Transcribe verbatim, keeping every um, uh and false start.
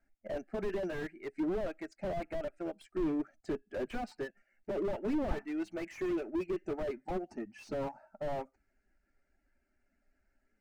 and put it in there. If you look, it's kind of like got a Phillips screw to adjust it. But what we want to do is make sure that we get the right voltage. So uh,